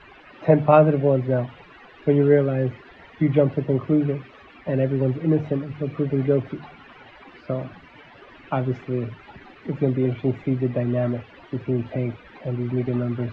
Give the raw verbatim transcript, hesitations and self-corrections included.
ten positive ones now, when you realize you jump to conclusion and everyone's innocent until proven guilty. So obviously it's going to be interesting to see the dynamic between Tank and these media members.